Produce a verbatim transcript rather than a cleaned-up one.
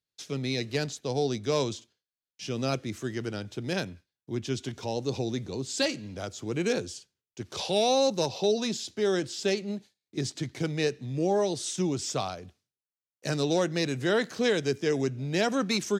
blasphemy against the Holy Ghost shall not be forgiven unto men, which is to call the Holy Ghost Satan. That's what it is. To call the Holy Spirit Satan is to commit moral suicide. And the Lord made it very clear that there would never be forgiveness